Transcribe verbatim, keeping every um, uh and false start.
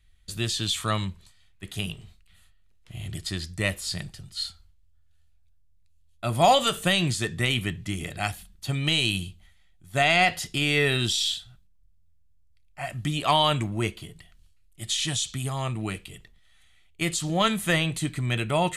This is from the king, and it's his death sentence. Of all the things that David did, I, to me, that is beyond wicked. It's just beyond wicked. It's one thing to commit adultery.